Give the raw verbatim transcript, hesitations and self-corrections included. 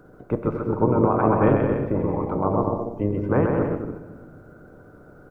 gibt es im Grunde nur ein Weltsystem und man muss dieses Weltsystem